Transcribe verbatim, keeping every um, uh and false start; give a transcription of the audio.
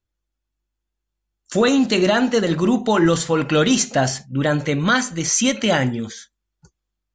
Fue integrante del grupo Los Folkloristas durante más de siete años.